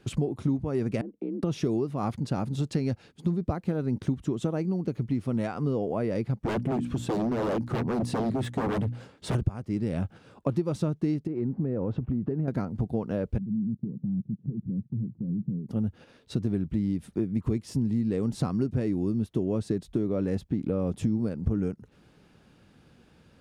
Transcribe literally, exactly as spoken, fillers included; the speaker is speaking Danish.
på små klubber, og jeg vil gerne ændre showet fra aften til aften, så tænker jeg, hvis nu vi bare kalder det en klubtur, så er der ikke nogen, der kan blive fornærmet over, at jeg ikke har blåt lys på scenen, eller ikke kommer i en silkeskjorte. Så er det bare det, det er. Og det var så det, det endte med også at blive den her gang på grund af pandemien, så det ville blive, vi kunne ikke sådan lige lave en samlet periode med store sætstykker og lastbiler og tyve mand på løn.